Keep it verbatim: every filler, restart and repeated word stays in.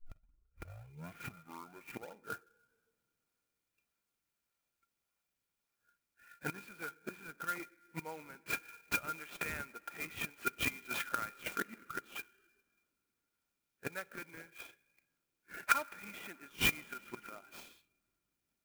Not for very much longer. And this is a this is a great moment to understand the patience of Jesus Christ for you, Christian. Isn't that good news? How patient is Jesus with us?